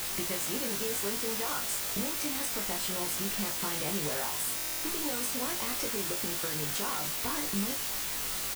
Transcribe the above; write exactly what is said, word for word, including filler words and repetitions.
Because you didn't use LinkedIn Jobs. LinkedIn has professionals you can't find anywhere else. Even those who aren't actively looking for a new job, but might